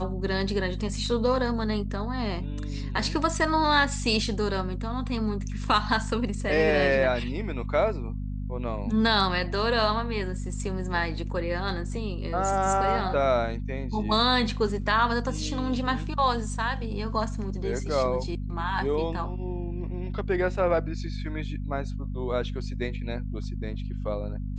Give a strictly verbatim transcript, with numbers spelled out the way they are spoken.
algo grande, grande. Eu tenho assistido dorama, né? Então é. Acho que Uhum. você não assiste dorama, então não tem muito o que falar sobre série grande, É né? anime, no caso? Ou não? Não, é dorama mesmo, esses filmes mais de coreano, assim, eu assisto os Ah, coreanos, tá, entendi. românticos e tal, mas eu tô assistindo um de Uhum. mafioso, sabe? E eu gosto muito desse estilo Legal. de máfia e Eu tal. nu- nunca peguei essa vibe desses filmes de, mais pro- do, acho que Ocidente, né? Do Ocidente que fala, né?